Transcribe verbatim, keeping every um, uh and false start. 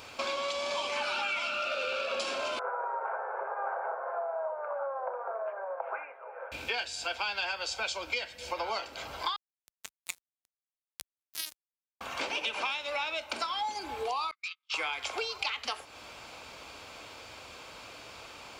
Yes, I find I have a special gift for the work. Did you find the rabbit? Don't worry, Judge. We got the...